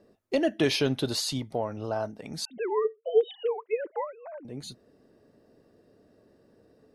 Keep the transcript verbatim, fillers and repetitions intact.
In addition to the seaborne landings, there were also airborne landings.